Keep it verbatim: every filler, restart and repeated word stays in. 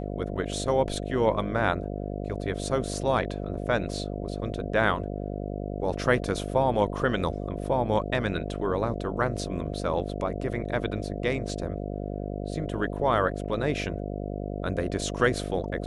with which so obscure a man, guilty of so slight an offence, was hunted down, while traitors far more criminal and far more eminent were allowed to ransom themselves by giving evidence against him, seemed to require explanation, and a disgraceful explanation.